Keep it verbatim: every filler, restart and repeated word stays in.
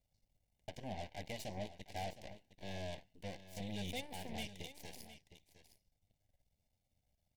I don't know, I, I guess I like the character. Uh, but for me, the thing for me,